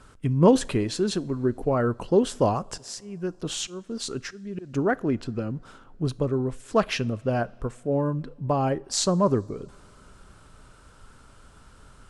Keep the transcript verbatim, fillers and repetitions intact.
In most cases, it would require close thought to see that the service attributed directly to them was but a reflection of that performed by some other good.